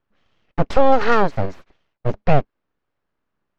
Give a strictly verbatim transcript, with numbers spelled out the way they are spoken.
The two houses with big